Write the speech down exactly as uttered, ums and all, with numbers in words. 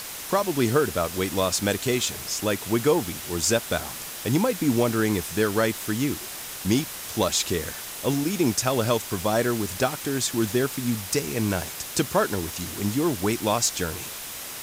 Probably heard about weight loss medications like Wegovy or Zepbound, and you might be wondering if they're right for you. Meet PlushCare, a leading telehealth provider with doctors who are there for you day and night to partner with you in your weight loss journey.